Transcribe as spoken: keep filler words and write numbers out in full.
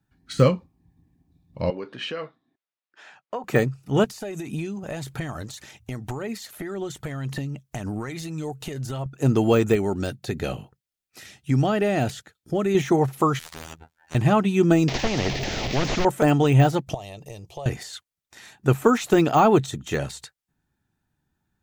So, on with the show. Okay, let's say that you, as parents, embrace fearless parenting and raising your kids up in the way they were meant to go. You might ask, what is your first step, and how do you maintain it once your family has a plan in place? The first thing I would suggest